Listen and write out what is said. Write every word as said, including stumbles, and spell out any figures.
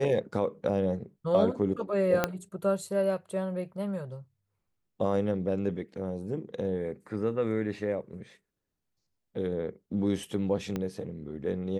E, ka- aynen Ne olmuş alkolü. babaya ya? Hiç bu tarz şeyler yapacağını beklemiyordum. Aynen ben de beklemezdim. E, kıza da böyle şey yapmış. E, bu üstün başın ne senin böyle? Niye